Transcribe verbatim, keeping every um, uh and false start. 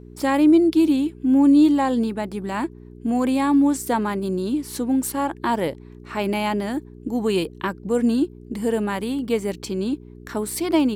जारिमिनगिरि मुनि लालनि बादिब्ला, मरियाम उज जामानीनि सुबुंसार आरो हाइनायानो गुबैयै आकबरनि धोरोमारि गेजेरथिनि खावसे दायनिगिरि।